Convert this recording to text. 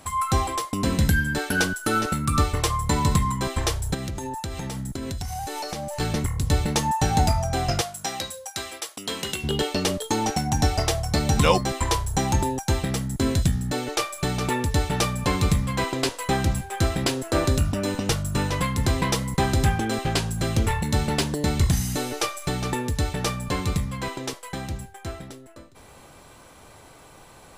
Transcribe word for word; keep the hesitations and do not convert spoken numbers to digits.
Nope.